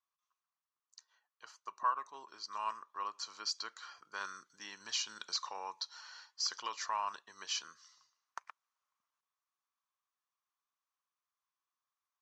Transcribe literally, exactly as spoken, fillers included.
If the particle is non-relativistic, then the emission is called cyclotron emission.